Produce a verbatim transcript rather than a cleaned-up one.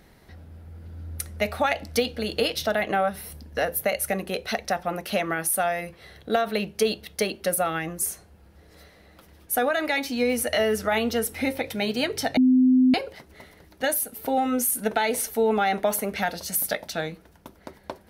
They're quite deeply etched. I don't know if that's, that's going to get picked up on the camera. So lovely deep, deep designs. So what I'm going to use is Ranger's Perfect Medium to stamp. This forms the base for my embossing powder to stick to.